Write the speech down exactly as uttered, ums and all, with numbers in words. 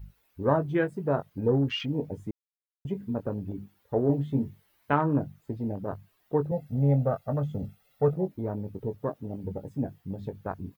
ꯔꯥꯖ꯭ꯌ ꯑꯁꯤꯗ ꯂꯧꯎ ꯁꯤꯡꯎ ꯑꯁꯤ ꯍꯧꯖꯤꯛ ꯃꯇꯝꯒꯤ ꯊꯧꯑꯣꯡꯁꯤꯡ ꯇꯥꯡꯅ ꯁꯤꯖꯤꯟꯅꯕ, ꯄꯣꯠꯊꯣꯛ ꯅꯦꯝꯕ ꯑꯃꯁꯨꯡ ꯄꯣꯠꯊꯣꯛ ꯌꯥꯝꯅ ꯄꯨꯊꯣꯛꯄ ꯉꯝꯗꯕ ꯑꯁꯤꯅ ꯃꯁꯛ ꯇꯥꯛꯏ꯫